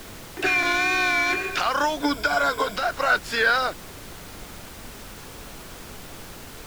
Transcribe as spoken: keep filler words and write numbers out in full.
Дорогу дорого дай, братья!